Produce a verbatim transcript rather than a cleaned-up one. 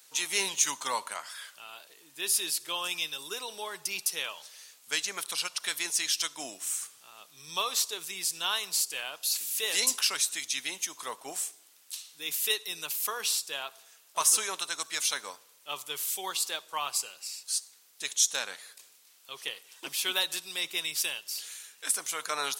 dziewięciu krokach. Uh, this is going in a little more detail. Wejdziemy w troszeczkę więcej szczegółów. Uh, most of these nine steps fit. Większość z tych dziewięciu kroków they fit in the first step pasują do tego pierwszego. Of the four step process. Z tych czterech. Okay, I'm sure that didn't make any sense. Jestem przekonany, że